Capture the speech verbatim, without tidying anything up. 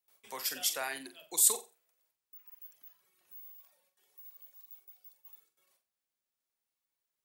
Pochenstein au saut.